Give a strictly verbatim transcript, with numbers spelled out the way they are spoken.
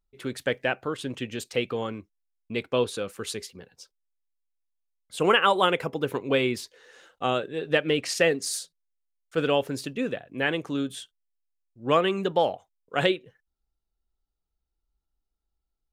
to expect that person to just take on Nick Bosa for sixty minutes. So I want to outline a couple different ways uh, th- that make sense for the Dolphins to do that. And that includes running the ball, right?